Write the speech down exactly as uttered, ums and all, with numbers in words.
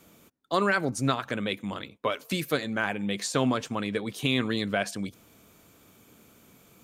Unraveled's not going to make money, but FIFA and Madden make so much money that we can reinvest and we